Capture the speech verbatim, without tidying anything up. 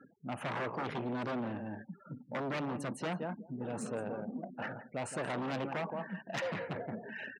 Nafarroako hirigunearen ondoan mintzatzea, beraz, plazer animalikoa.